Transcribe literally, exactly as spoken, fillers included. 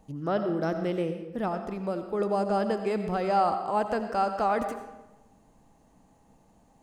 cinema ನೋಡಾದ್ಮೇಲೆ ರಾತ್ರಿ ಮಲ್ಕೊಳ್ಳುವಾಗ ನನಗೆ ಭಯ, ಆತಂಕ ಕಾಡ್ತಿ